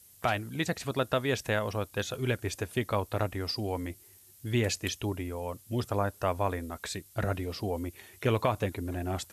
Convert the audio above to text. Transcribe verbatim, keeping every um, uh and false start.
päin. Lisäksi voit laittaa viestejä osoitteessa yle piste fi kautta Radio Suomi viestistudioon. Muista laittaa valinnaksi Radio Suomi kello kaksikymmentä asti.